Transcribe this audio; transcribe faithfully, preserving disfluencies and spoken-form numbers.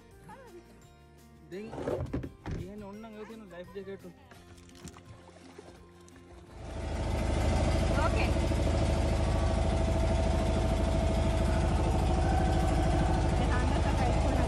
දැන් කියන්නේ ඕනනම් ඒ තියෙන ලයිෆ් ජැකට් උ. ඕකේ. දැන් අන්න තමයි කොහොමද?